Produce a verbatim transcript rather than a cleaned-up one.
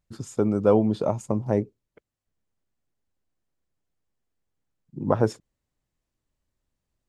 في السن ده ومش احسن حاجة. بحس